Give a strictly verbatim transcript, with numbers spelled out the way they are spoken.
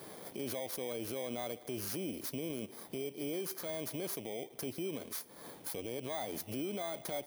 is also a zoonotic disease, meaning it is transmissible to humans. So they advise, do not touch